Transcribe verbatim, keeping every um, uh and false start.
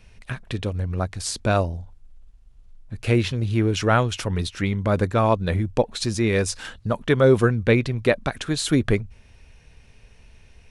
acted on him like a spell. Occasionally he was roused from his dream by the gardener, who boxed his ears, knocked him over and bade him get back to his sweeping.